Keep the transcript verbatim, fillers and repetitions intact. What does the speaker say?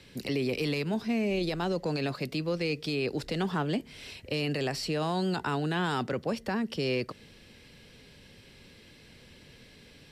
Le, le hemos eh, llamado con el objetivo de que usted nos hable en relación a una propuesta que